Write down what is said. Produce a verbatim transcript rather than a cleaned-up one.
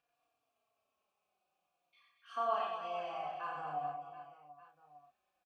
ハワイで、あの、